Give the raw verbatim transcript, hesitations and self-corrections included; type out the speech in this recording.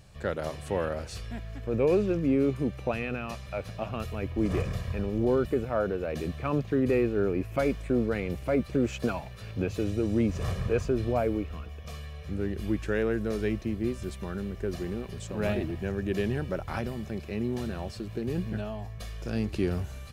cut out for us. For those of you who plan out a, a hunt like we did and work as hard as I did, come three days early, fight through rain, fight through snow, this is the reason. This is why we hunt. The, we trailered those A T Vs this morning because we knew it was so right. muddy. We'd never get in here, but I don't think anyone else has been in here. No. Thank you.